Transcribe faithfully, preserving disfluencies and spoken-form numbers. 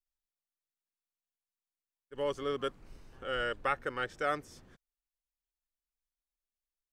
The ball's a little bit uh, back in my stance.